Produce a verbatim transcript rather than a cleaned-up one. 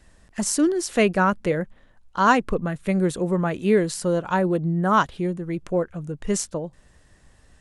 As soon as Fay got there, I put my fingers over my ears so that I would not hear the report of the pistol.